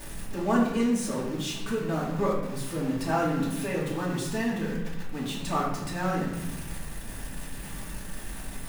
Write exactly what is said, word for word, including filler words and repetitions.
The one insult which she could not brook was for an Italian to fail to understand her when she talked Italian.